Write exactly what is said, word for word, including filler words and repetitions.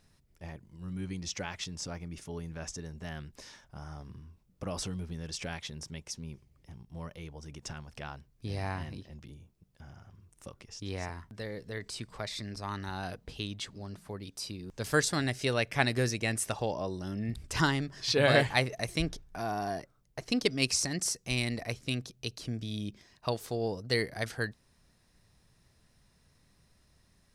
at removing distractions so I can be fully invested in them. Um, but also removing the distractions makes me more able to get time with God. Yeah. And, and be um, focused. Yeah. So. There, there are two questions on uh, page one forty-two. The first one I feel like kind of goes against the whole alone time. Sure. But I, I think, uh, I think it makes sense, and I think it can be helpful. There, I've heard